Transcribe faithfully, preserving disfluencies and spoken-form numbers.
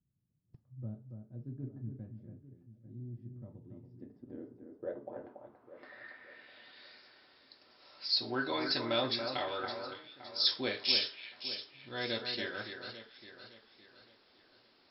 But as a good convention, you should probably stick to the red wine. So we're going to mount our switch right up here.